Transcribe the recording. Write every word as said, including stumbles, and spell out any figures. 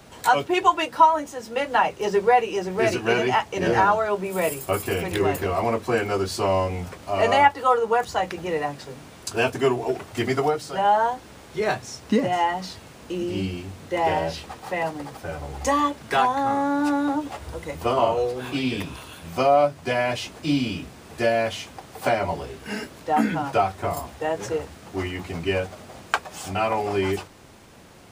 Uh, okay. People been calling since midnight. Is it ready? Is it ready? Is it ready? In, an, in yeah. an hour, it'll be ready. Okay, here much. we go. I want to play another song. Uh, and they have to go to the website to get it, actually. They have to go to, oh, give me the website. The yes. yes. Dash E, e dash, dash family. family. Dot com. Okay. The oh. E, the dash E dash family. Dot com. Dot com. That's it. Where you can get not only